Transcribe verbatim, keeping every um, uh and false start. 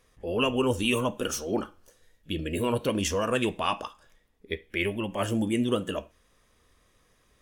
Hola, buenos días a las personas. Bienvenidos a nuestra emisora Radio Papa. Espero que lo pasen muy bien durante la